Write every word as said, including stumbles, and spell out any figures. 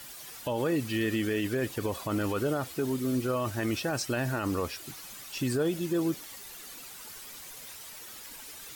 آقای جری ویور که با خانواده رفته بود اونجا همیشه اسلحه همراهش بود. چیزایی دیده بود